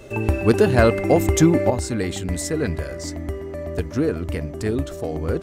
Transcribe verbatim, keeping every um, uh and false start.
With the help of two oscillation cylinders, the drill can tilt forward